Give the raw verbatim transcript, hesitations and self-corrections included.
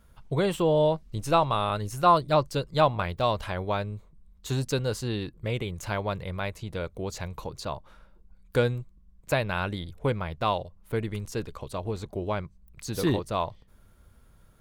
我跟你说，你知道吗？你知道要真要买到台湾，就是真的是 Made in Taiwan M I T 的国产口罩，跟在哪里会买到菲律宾制的口罩，或者是国外制的口罩？